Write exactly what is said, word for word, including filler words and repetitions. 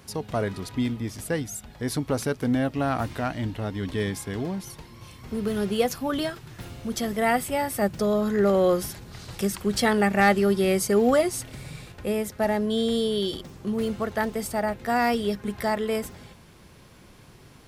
para el dos mil dieciséis. Es un placer tenerla acá en Radio Y S U S. Muy buenos días, Julio. Muchas gracias a todos los que escuchan la radio Y S U S. Es para mí muy importante estar acá y explicarles